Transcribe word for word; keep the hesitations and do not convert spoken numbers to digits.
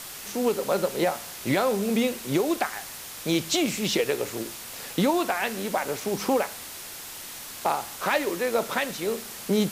书怎么怎么样？袁宏兵有胆，你继续写这个书，有胆你把这书出来，啊，还有这个潘晴，你